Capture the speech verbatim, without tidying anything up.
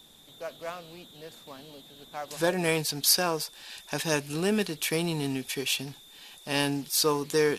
You've got ground wheat in this one, which is a carbohydrate. Veterinarians themselves have had limited training in nutrition, and so they're